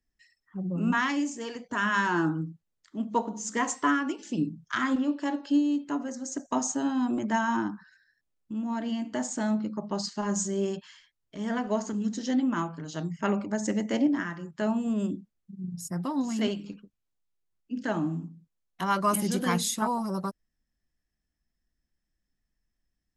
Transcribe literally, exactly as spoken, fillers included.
Tá bom. mas ele está um pouco desgastado, enfim. Aí eu quero que talvez você possa me dar uma orientação, o que que eu posso fazer. Ela gosta muito de animal, que ela já me falou que vai ser veterinária, então Isso é não bom, hein? sei o que que então, Ela me gosta de ajuda aí, por cachorro? favor. Ela gosta